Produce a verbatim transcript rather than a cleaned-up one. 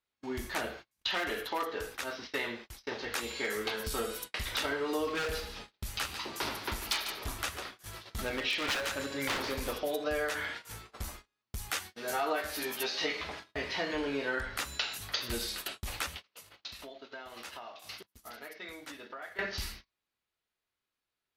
we kind of turned it, torqued it. That's the same same technique here. We're gonna sort of turn it a little bit, and then make sure that everything goes in the hole there. And then I like to just take a ten millimeter and just bolt it down on top. Alright, next thing will be the brackets.